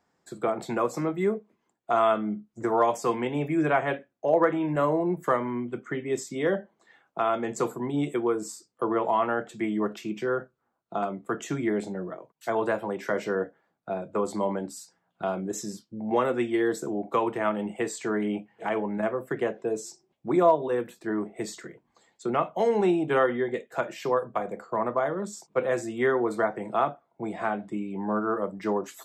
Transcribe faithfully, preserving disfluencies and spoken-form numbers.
to have gotten to know some of you. Um, there were also many of you that I had already known from the previous year. Um, and so for me, it was a real honor to be your teacher um, for two years in a row. I will definitely treasure uh, those moments. Um, this is one of the years that will go down in history. I will never forget this. We all lived through history. So not only did our year get cut short by the coronavirus, but as the year was wrapping up, we had the murder of George